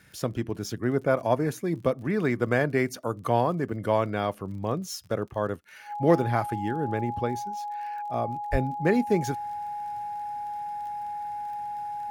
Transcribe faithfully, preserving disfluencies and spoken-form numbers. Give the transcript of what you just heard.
Some people disagree with that, obviously, but really the mandates are gone. They've been gone now for months, better part of more than half a year in many places. Um, and many things have